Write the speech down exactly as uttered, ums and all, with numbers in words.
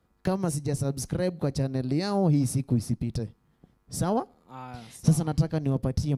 Kama sija subscribe kwa channel yao hii siku isipite. Sawa? Ah, sasa nataka niwapatie